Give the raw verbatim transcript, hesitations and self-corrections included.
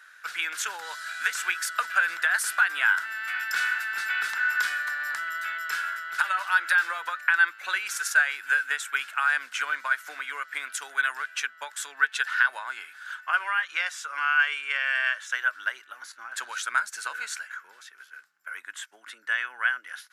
European Tour, this week's Open d'España. Hello, I'm Dan Roebuck, and I'm pleased to say that this week I am joined by former European Tour winner Richard Boxall. Richard, how are you? I'm all right, yes. I uh, stayed up late last night. To watch the Masters, obviously. Uh, of course, it was a very good sporting day all round yesterday.